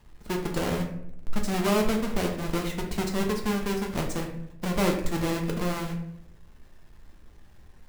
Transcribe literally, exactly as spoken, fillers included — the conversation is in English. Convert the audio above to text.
For the dough, cut in a well-buttered baking dish with two tablespoonfuls of butter and bake to a delicate brown.